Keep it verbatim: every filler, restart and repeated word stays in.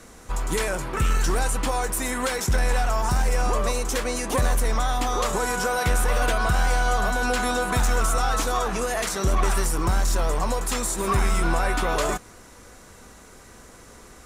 Yeah, Jurassic Park T-Rex straight out Ohio. Me ain't tripping, you cannot take my home. Boy, you drunk like a Cinco de Mayo. I'ma move you, little bitch, you a slideshow. You an extra little bitch, this is my show. I'm up too slow, nigga, you micro.